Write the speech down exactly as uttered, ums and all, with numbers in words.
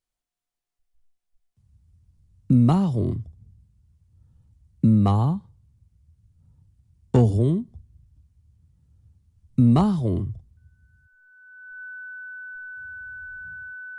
Marron, ma, rond, marron.